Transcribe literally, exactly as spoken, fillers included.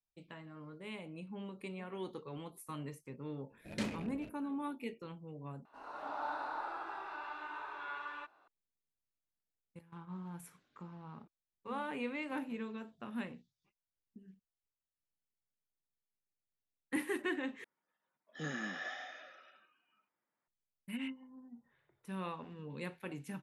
みたいなので、日本向けにやろうとか思ってたんですけど、アメリカのマーケットの方が、いやー、そっか。わあ、夢が広がった。はい。うん。えーじゃあ、もう、やっぱりジャ